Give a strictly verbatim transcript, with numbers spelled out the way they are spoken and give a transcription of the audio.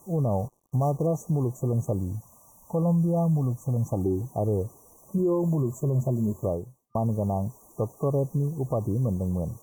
उनाव माद्रास मुलुगसोलोंसालि, कलम्बिया मुलुगसोलोंसालि आरो किय' मुलुगसोलोंसालिनिफ्राय मानगोनां डक्टरेटनि उपाधि मोनदोंमोन।